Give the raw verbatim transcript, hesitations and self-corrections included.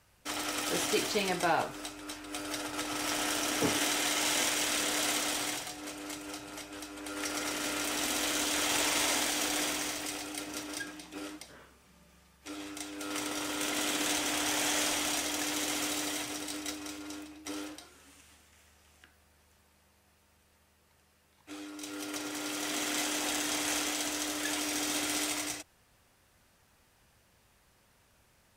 the stitching above.